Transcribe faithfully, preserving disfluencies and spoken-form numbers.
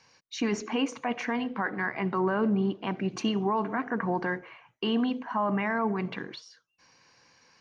She was paced by training partner and below-knee amputee world record holder Amy Palmiero Winters.